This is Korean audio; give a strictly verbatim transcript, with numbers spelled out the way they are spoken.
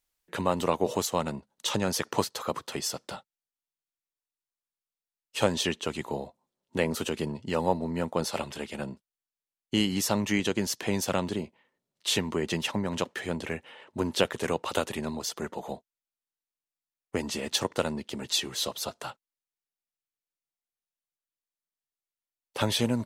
그만두라고 호소하는 천연색 포스터가 붙어 있었다. 현실적이고 냉소적인 영어 문명권 사람들에게는 이 이상주의적인 스페인 사람들이 진부해진 혁명적 표현들을 문자 그대로 받아들이는 모습을 보고 왠지 애처롭다는 느낌을 지울 수 없었다. 당시에는